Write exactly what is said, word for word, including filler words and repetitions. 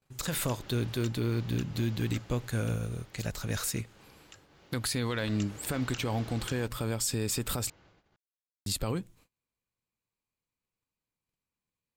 très fort de, de, de, de, de, de l'époque euh, qu'elle a traversée. Donc c'est voilà, une femme que tu as rencontrée à travers ces, ces traces disparues.